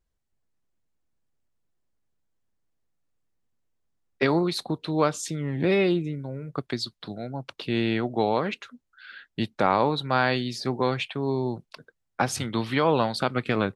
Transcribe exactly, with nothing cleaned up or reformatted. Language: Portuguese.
Eu escuto assim, vez e nunca, Peso Pluma, porque eu gosto e tal, mas eu gosto, assim, do violão, sabe aquela